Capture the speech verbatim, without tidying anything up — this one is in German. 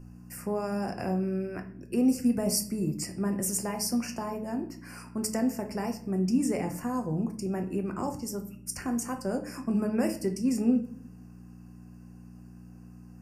vor, ähm, ähnlich wie bei Speed, man, es ist leistungssteigernd und dann vergleicht man diese Erfahrung, die man eben auf dieser Substanz hatte und man möchte diesen